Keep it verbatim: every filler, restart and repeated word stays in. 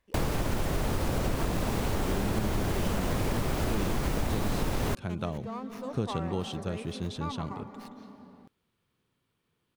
看到课程落实在学生身上的